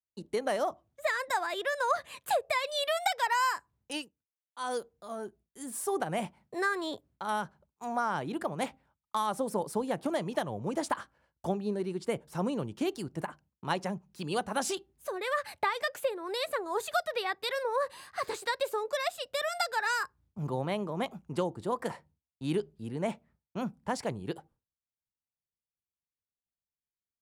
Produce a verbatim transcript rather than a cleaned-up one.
言ってんだよ。サンタはいるの？絶対にいるんだから。え、あ、あ、そうだね。何？あ、まあいるかもね。あ、そうそう、そういや去年見たのを思い出した。コンビニの入り口で寒いのにケーキ売ってた。舞ちゃん、君は正しい。それは大学生のお姉さんがお仕事でやってるの。私だってそんくらい知ってるんだから。ごめんごめん、ジョークジョーク。いるいるね。うん、確かにいる。